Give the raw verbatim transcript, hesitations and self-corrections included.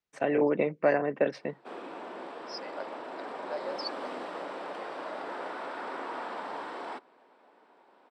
salubre para meterse. Sí, hay hay playas en que